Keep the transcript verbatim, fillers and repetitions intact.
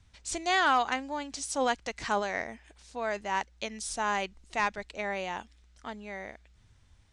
So now I'm going to select a color for that inside fabric area on your